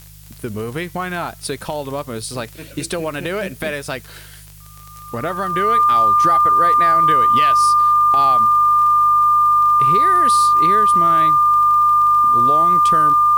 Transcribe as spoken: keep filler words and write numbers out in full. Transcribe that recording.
the movie. Why not? So he called him up and was just like, you still want to do it? And Fennec's like, whatever I'm doing, I'll drop it right now and do it. Yes. Um, here's, here's my long-term